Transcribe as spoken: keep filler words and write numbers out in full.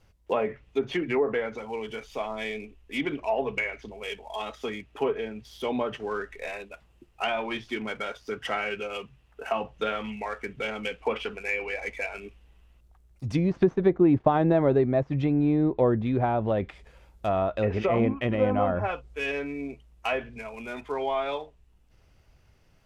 like the two newer bands I've literally just signed, even all the bands on the label, honestly, put in so much work, and I always do my best to try to help them, market them, and push them in any way I can. Do you specifically find them? Are they messaging you, or do you have like uh, like an, a, an A and R? Some of them have been, I've known them for a while.